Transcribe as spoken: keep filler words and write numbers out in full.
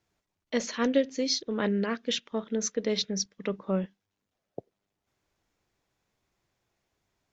Es handelt sich um ein nachgesprochenes Gedächtnisprotokoll.